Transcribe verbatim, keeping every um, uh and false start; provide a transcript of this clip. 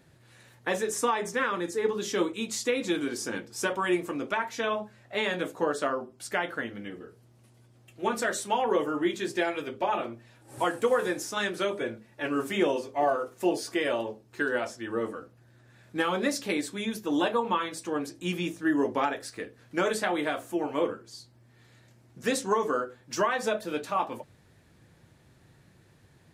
As it slides down, it's able to show each stage of the descent, separating from the back shell and, of course, our sky crane maneuver. Once our small rover reaches down to the bottom, our door then slams open and reveals our full-scale Curiosity rover. Now in this case, we use the LEGO Mindstorms E V three robotics kit. Notice how we have four motors. This rover drives up to the top of